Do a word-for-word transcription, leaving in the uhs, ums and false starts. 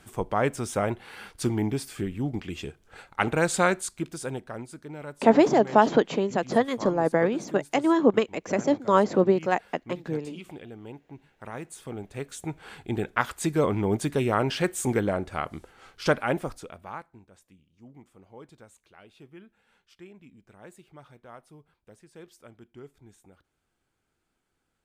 vorbei zu sein, zumindest für Jugendliche. Andererseits gibt es eine ganze Generation. Cafes and fast food chains are turned into libraries where anyone who makes excessive noise will be glad and angrily. Mit kreativen Elementen, reizvollen Texten in den achtziger und neunziger Jahren schätzen gelernt haben. Statt einfach zu erwarten, dass die Jugend von heute das Gleiche will, stehen die Ü dreißig Macher dazu, dass sie selbst ein Bedürfnis nach